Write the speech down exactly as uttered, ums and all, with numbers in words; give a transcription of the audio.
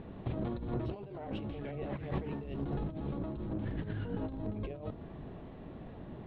Some of them are actually doing pretty good. There we go.